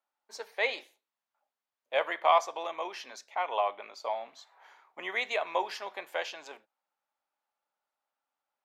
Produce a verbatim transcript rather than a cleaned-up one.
It's a faith. Every possible emotion is cataloged in the Psalms. When you read the emotional confessions of